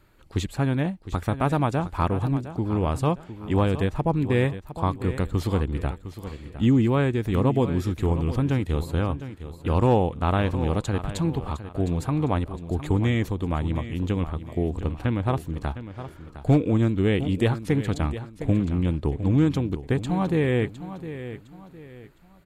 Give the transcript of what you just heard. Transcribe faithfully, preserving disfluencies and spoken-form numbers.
구십사 년에 박사 따자마자 바로 한국으로 와서 이화여대 사범대 과학교육과 교수가 됩니다. 이후 이화여대에서 여러 번 우수 교원으로 선정이 되었어요. 여러 나라에서 뭐 여러 차례 표창도 받고 뭐 상도 많이 받고 교내에서도 많이 막 인정을 받고 그런 삶을 살았습니다. 공오 년도에 이대 학생처장, 공육 년도 노무현 정부 때 청와대